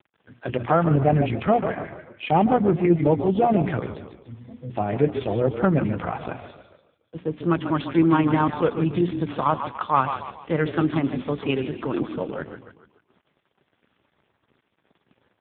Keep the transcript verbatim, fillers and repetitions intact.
A Department of Energy program, Schaumburg reviewed local zoning codes, applied its solar permitting process. It's much more streamlined now, so it reduced the soft costs that are sometimes associated with going solar.